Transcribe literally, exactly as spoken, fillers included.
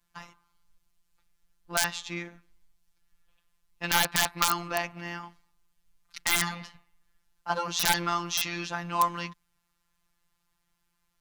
last year. And I pack my own bag now. And I don't shine my own shoes. I normally